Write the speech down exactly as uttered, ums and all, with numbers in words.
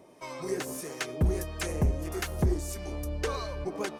Mouya c'est, mouya t'aime, y'a des feux, c'est bon. Mon pote